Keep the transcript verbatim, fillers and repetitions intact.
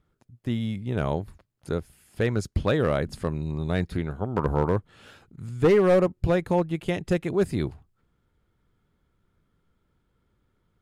the, you know, the famous playwrights from the nineteen hundreds, they wrote a play called You Can't Take It With You.